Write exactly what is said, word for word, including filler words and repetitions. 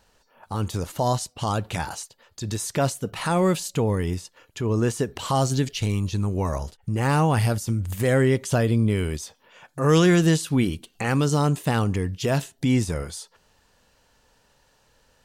onto the Foss Podcast to discuss the power of stories to elicit positive change in the world. Now I have some very exciting news. Earlier this week, Amazon founder Jeff Bezos